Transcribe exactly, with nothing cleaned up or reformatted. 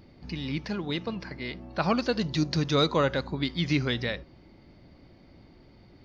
একটি lethal weapon থাকে তাহলে তাদের যুদ্ধ জয় করাটা খুবই ইজি হয়ে যায়।